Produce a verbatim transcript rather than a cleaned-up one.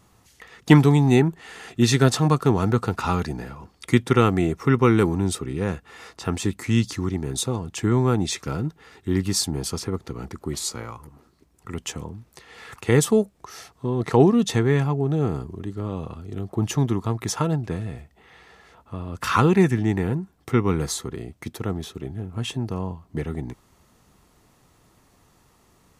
김동희님, 이 시간 창밖은 완벽한 가을이네요. 귀뚜라미, 풀벌레 우는 소리에 잠시 귀 기울이면서 조용한 이 시간 일기 쓰면서 새벽다방 듣고 있어요. 그렇죠. 계속 어, 겨울을 제외하고는 우리가 이런 곤충들과 함께 사는데 어, 가을에 들리는 풀벌레 소리, 귀뚜라미 소리는 훨씬 더 매력 있는